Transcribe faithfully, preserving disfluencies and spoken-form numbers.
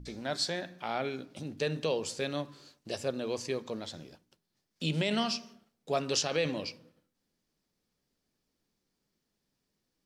asignarse al intento obsceno de hacer negocio con la sanidad. Y menos cuando sabemos